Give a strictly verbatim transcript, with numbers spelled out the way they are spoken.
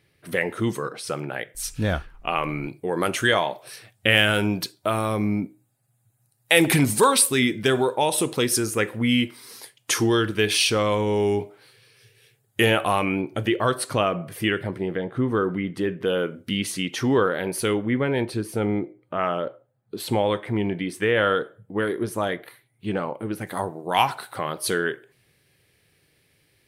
Vancouver some nights. Yeah. Um, or Montreal. And um, and conversely, there were also places like we toured this show in, um, at the Arts Club Theatre Company in Vancouver. We did the B C tour. And so we went into some uh, smaller communities there where it was like, you know, it was like a rock concert